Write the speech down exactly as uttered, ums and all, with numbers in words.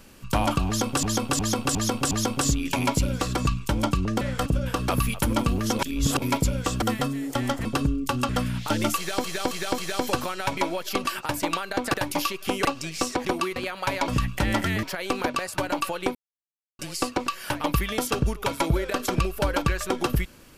Watching as a man that that you shaking your this the way I am I am uh-huh. Trying my best but I'm falling this. I'm feeling so good cause the way that you move all the girls no go fit